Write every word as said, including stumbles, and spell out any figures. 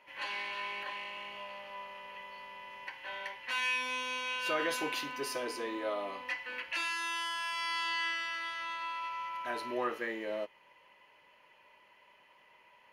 So I guess we'll keep this as a uh, as more of a uh,